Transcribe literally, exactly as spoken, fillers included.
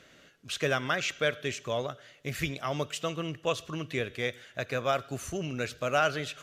se calhar mais perto da escola. Enfim, há uma questão que eu não te posso prometer, que é acabar com o fumo nas paragens